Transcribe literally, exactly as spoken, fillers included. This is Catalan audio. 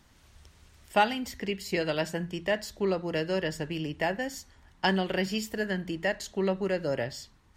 Fa la inscripció de les entitats col·laboradores habilitades en el Registre d'Entitats Col·laboradores.